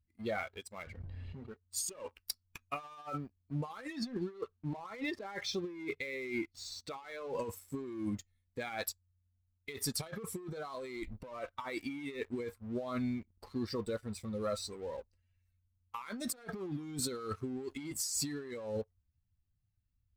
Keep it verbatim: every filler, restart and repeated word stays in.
Yeah, it's my turn. Okay. So, um, mine isn't real. Mine is actually a style of food that it's a type of food that I'll eat, but I eat it with one crucial difference from the rest of the world. I'm the type of loser who will eat cereal